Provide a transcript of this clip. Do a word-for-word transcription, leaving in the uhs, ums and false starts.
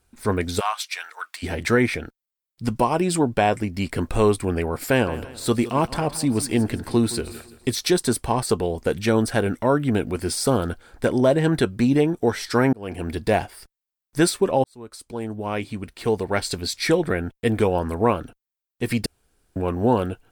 from exhaustion or dehydration. The bodies were badly decomposed when they were found, so the autopsy was inconclusive. It's just as possible that Jones had an argument with his son that led him to beating or strangling him to death. This would also explain why he would kill the rest of his children and go on the run. If he died at nine one one,